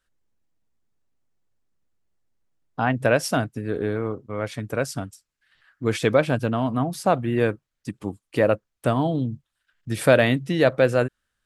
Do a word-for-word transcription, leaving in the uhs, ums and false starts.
Ah, interessante. Eu, eu achei interessante. Gostei bastante. Eu não, não sabia, tipo, que era tão diferente, apesar